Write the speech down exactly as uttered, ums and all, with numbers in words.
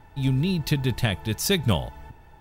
you need to detect its signal.